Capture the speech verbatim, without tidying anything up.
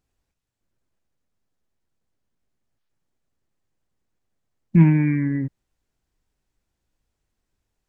Ừm,